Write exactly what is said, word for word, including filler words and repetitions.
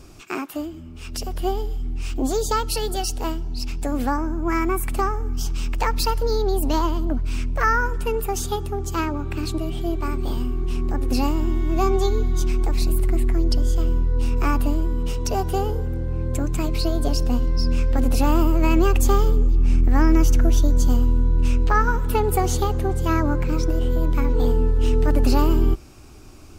A ty, czy ty dzisiaj przyjdziesz też? Tu woła nas ktoś, kto przed nimi zbiegł. Po tym, co się tu działo, każdy chyba wie. Pod drzewem dziś to wszystko skończy się. A ty, czy ty tutaj przyjdziesz też? Pod drzewem jak cień, wolność kusi cię. Po tym, co się tu działo, każdy chyba wie. Pod drzewem